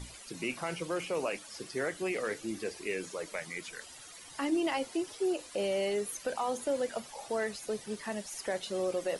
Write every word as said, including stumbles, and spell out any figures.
to be controversial, like satirically, or if he just is like by nature? I mean, I think he is, but also like, of course, like we kind of stretch a little bit